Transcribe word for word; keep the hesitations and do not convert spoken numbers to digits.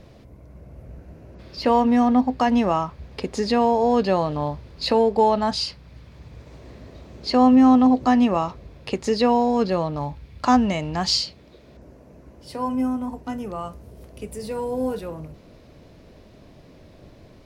称名のほかには欠場往生の称号なし。称名のほかには欠場往生の観念なし。称名のほかには欠場往生の